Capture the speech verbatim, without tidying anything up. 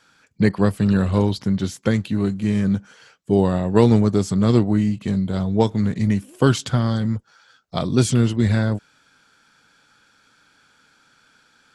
Nick Ruffin, your host, and just thank you again for uh, rolling with us another week, and uh, welcome to any first-time uh, listeners we have.